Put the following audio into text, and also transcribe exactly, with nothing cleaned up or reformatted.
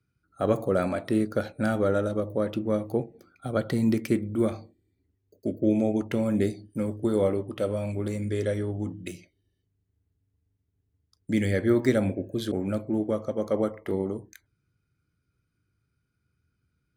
abakola amateeka n'abalala abakwatibwako abatendekeddwa ku kukuuma obutonde n'okwewala okutabangula embeera y'obudde. Bino yabyogera mu kukuza olunaku lw'Obwakabaka bwa Tooro